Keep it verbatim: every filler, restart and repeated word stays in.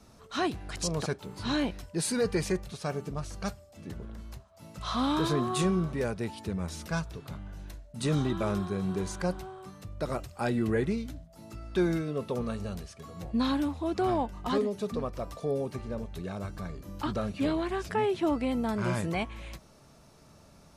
はい、カチッとそのセットです、ね、はい、で全てセットされてますかっていうこと。は要するに準備はできてますかとか、準備万全ですか、だから Are you ready? というのと同じなんですけども。なるほど、はい、これもちょっとまた口語的なもっと柔らかい普段表現ですね。柔らかい表現なんですね、はい。